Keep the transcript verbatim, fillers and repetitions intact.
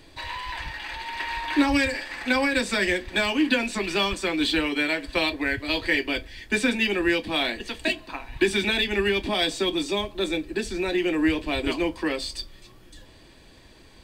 Now wait, now wait a second. Now we've done some zonks on the show that I've thought were okay, but this isn't even a real pie. It's a fake pie. This is not even a real pie. So the zonk doesn't. This is not even a real pie. There's no, no crust.